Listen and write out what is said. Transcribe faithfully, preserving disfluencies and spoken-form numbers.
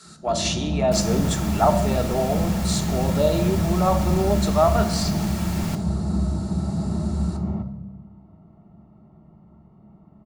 Was she as those who love their lords, or they who love the lords of others?